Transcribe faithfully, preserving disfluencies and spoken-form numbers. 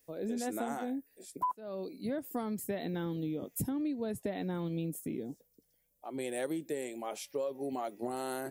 Well, isn't it's that not. something? It's not. So you're from Staten Island, New York. Tell me what Staten Island means to you. I mean, everything. My struggle, my grind,